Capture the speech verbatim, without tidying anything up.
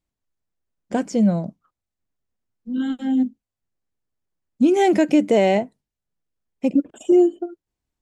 ガチの。うん、にねんかけて、え、学生さん。